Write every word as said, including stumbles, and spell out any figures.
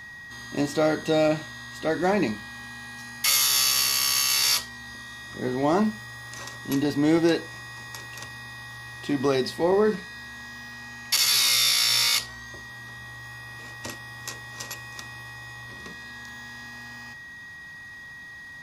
and start uh, start grinding. There's one. You just move it two blades forward.